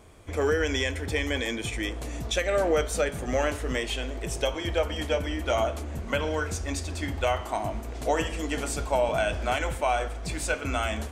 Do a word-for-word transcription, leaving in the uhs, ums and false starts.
Career in the entertainment industry, check out our website for more information. It's w w w dot metalworks institute dot com, or you can give us a call at nine oh five, two seven nine